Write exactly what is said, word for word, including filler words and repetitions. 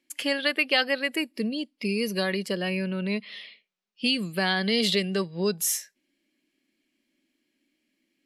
खेल रहे थे, क्या कर रहे थे, इतनी तेज गाड़ी चलाई उन्होंने. He vanished in the woods.